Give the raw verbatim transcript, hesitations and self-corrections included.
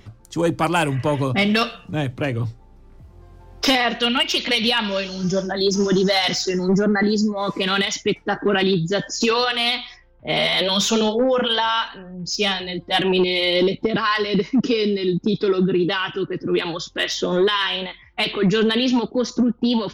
Ci vuoi parlare un poco? Eh, no. eh prego. Certo, noi ci crediamo in un giornalismo diverso, in un giornalismo che non è spettacolarizzazione, eh, non sono urla, sia nel termine letterale che nel titolo gridato che troviamo spesso online. Ecco, il giornalismo costruttivo